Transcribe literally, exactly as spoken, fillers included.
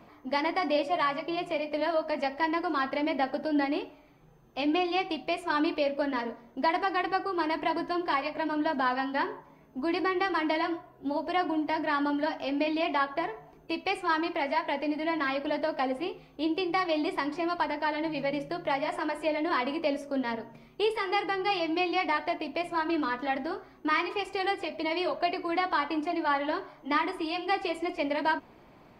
ఘనత దేశ రాజకీయ చరిత్రలో ఒక జక్కన్నకు మాత్రమే దక్కుతుందని ఎమ్మెల్యే తిప్పేస్వామి పేర్కొన్నారు. గడప గడపకు మన ప్రభుత్వం కార్యక్రమంలో భాగంగా గుడిబండ మండలం మూపురగుంట గ్రామంలో ఎమ్మెల్యే డాక్టర్ తిప్పేస్వామి ప్రజా ప్రతినిధుల నాయకులతో కలిసి ఇంటింటా వెళ్లి సంక్షేమ పథకాలను వివరిస్తూ ప్రజా సమస్యలను అడిగి తెలుసుకున్నారు. ఈ సందర్భంగా ఎమ్మెల్యే డాక్టర్ తిప్పేస్వామి మాట్లాడుతూ మేనిఫెస్టోలో చెప్పినవి ఒక్కటి కూడా పాటించని వారిలో నాడు సీఎంగా చేసిన చంద్రబాబు